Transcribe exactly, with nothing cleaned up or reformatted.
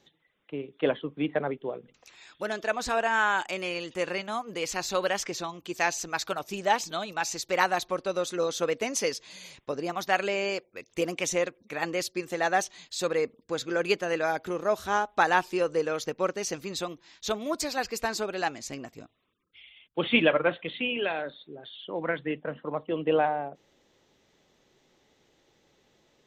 que, que las utilizan habitualmente. Bueno, entramos ahora en el terreno de esas obras que son quizás más conocidas, ¿no?, y más esperadas por todos los ovetenses. Podríamos darle, tienen que ser grandes pinceladas sobre, pues, Glorieta de la Cruz Roja, Palacio de los Deportes, en fin, son, son muchas las que están sobre la mesa, Ignacio. Pues sí, la verdad es que sí, las, las obras de transformación de la